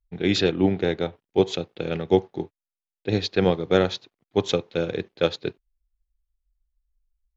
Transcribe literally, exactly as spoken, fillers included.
ka ise lungega potsatajana kokku, tehes temaga pärast potsataja etteastet.